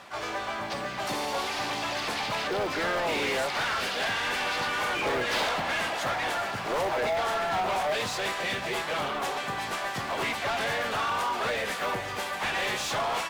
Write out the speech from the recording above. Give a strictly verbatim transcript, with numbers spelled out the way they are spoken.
Go girl, Leah. Roll it. What they say can't be done. We've got a long way to go and a short